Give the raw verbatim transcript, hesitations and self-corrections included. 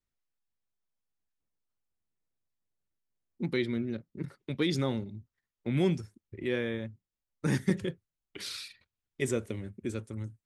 Um país muito melhor. Um país não, um mundo. E é... Exatamente, exatamente.